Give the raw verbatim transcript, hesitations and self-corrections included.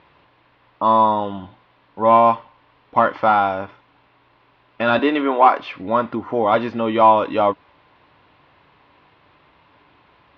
um, Raw Part five, and I didn't even watch one through four. I just know y'all y'all